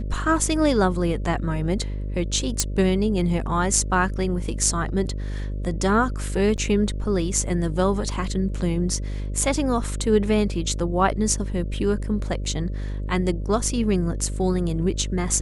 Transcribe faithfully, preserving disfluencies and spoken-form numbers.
passingly lovely at that moment, her cheeks burning and her eyes sparkling with excitement, the dark fur-trimmed pelisse and the velvet hat and plumes setting off to advantage the whiteness of her pure complexion and the glossy ringlets falling in rich masses